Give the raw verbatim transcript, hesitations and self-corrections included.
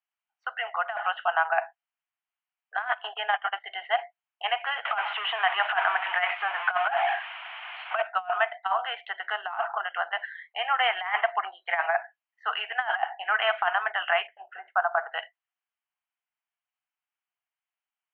Supreme கோர்ட்டை approach பண்ணாங்க. நான் இந்தியன் நாட்டோட சிட்டிசன், எனக்கு கான்ஸ்டியூஷன் நிறைய ஃபண்டமெண்டல் ரைட்ஸ் இருக்காங்க. பட் கவர்மெண்ட் அவங்க இஷ்டத்துக்கு லாஸ் கொண்டுட்டு வந்து என்னுடைய லேண்டை பிடுங்கிக்கிறாங்க. ஸோ இதனால என்னுடைய ஃபண்டமெண்டல் ரைட்ஸ் இன்ஃப்ரிஞ்ச் பண்ணப்படுது.